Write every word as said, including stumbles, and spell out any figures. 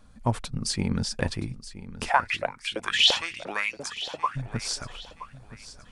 often seem as Etty captured the shady lanes of herself.